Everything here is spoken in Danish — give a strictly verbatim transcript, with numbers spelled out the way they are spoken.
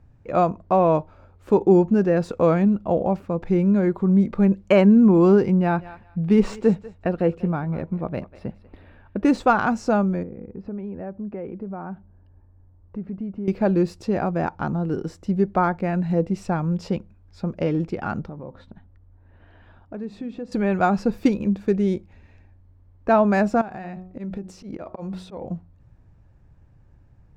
om at få åbnet deres øjne over for penge og økonomi på en anden måde, end jeg vidste, at rigtig mange af dem var vant til. Og det svar, som, øh, som en af dem gav, det var, det er fordi, de ikke har lyst til at være anderledes. De vil bare gerne have de samme ting, som alle de andre voksne. Og det synes jeg simpelthen var så fint, fordi der er jo masser af empati og omsorg